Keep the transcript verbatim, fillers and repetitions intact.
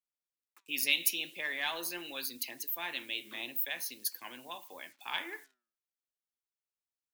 His anti-imperialism was intensified and made manifest in his Commonwealth or Empire.